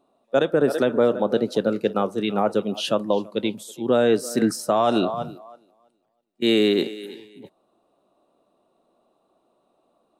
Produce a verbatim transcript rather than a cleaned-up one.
प्यारे प्यारे इस्लाम भाई और मदनी चैनल के नाज़रीन, आज हम इंशाअल्लाह करीम सूरह ज़िलज़ाल के